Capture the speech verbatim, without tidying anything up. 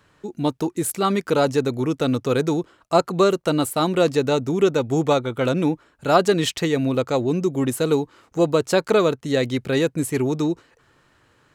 ಮತ್ತು ಇಸ್ಲಾಮಿಕ್ ರಾಜ್ಯದ ಗುರುತನ್ನು ತೊರೆದು, ಅಕ್ಬರ್ ತನ್ನ ಸಾಮ್ರಾಜ್ಯದ ದೂರದ ಭೂಭಾಗಗಳನ್ನು ರಾಜನಿಷ್ಠೆಯ ಮೂಲಕ ಒಂದುಗೂಡಿಸಲು ಒಬ್ಬ ಚಕ್ರವರ್ತಿಯಾಗಿ ಪ್ರಯತ್ನಿಸಿರುವುದು